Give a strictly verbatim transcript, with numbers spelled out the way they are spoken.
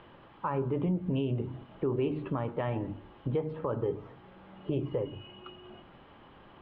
"I didn't need to waste my time just for this," he said.